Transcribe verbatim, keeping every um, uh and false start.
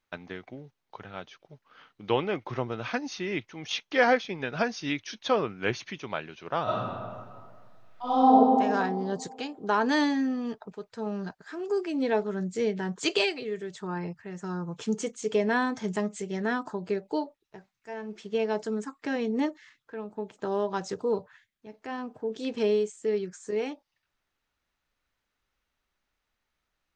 만들고 그래가지고 너는 그러면 한식 좀 쉽게 할 수 있는 한식 추천 레시피 좀 알려줘라. 어, 내가 알려줄게. 나는 보통 한국인이라 그런지 난 찌개류를 좋아해. 그래서 뭐 김치찌개나 된장찌개나 거기에 꼭 약간 비계가 좀 섞여 있는 그런 고기 넣어가지고 약간 고기 베이스 육수에